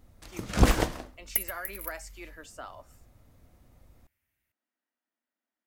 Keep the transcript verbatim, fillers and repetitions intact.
and she's already rescued herself.